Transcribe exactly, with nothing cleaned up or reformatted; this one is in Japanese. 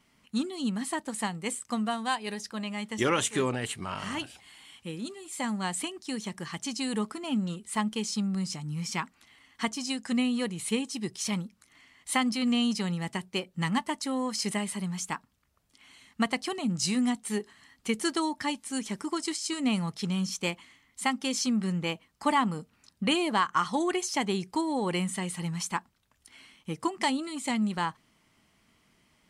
乾正人さんです。こんばんは。よろしくお願いいたします。よろしくお願いします。はい。えー、乾さんはせんきゅうひゃくはちじゅうろくねんに産経新聞社入社、はちじゅうきゅうねんより政治部記者に、さんじゅうねん以上にわたって永田町を取材されました。また去年じゅうがつ、鉄道開通ひゃくごじゅっしゅうねんを記念して産経新聞でコラム令和アホー列車で行こうを連載されました。え今回乾さんには